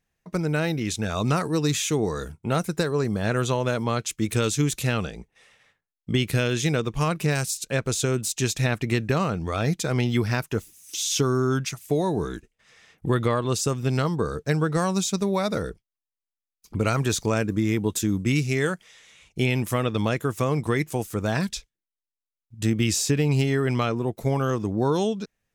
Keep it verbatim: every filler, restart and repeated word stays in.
Up in the nineties now, I'm not really sure. Not that that really matters all that much, because who's counting? Because, you know, the podcast episodes just have to get done, right? I mean, you have to f- surge forward, regardless of the number and regardless of the weather. But I'm just glad to be able to be here in front of the microphone, grateful for that, to be sitting here in my little corner of the world